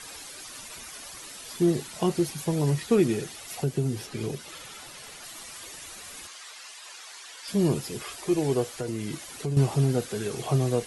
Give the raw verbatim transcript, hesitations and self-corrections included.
で、アーティストさんがあの一人でされてるんですけど、そうなんですよ。フクロウだったり、鳥の羽だったり、お花だっ